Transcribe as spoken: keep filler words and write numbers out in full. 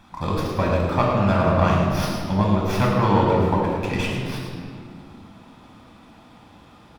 close by the Cottonmouth Mines, along with several other fortifications.